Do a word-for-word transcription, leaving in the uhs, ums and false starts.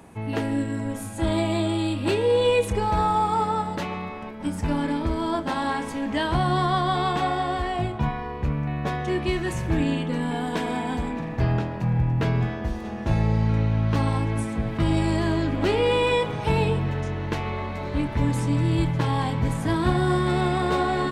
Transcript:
You say he's gone, he's got of us who died to give us freedom. Hearts filled with hate, we crucified the sun.